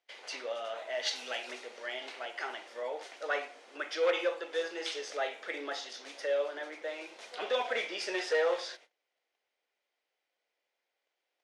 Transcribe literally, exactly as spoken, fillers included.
to uh, actually like make the brand like kind of grow. Like majority of the business is like pretty much just retail and everything. I'm doing pretty decent in sales.